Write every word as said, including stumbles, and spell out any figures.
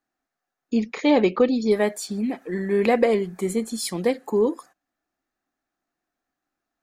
Il crée avec Olivier Vatine le label des éditions Delcourt.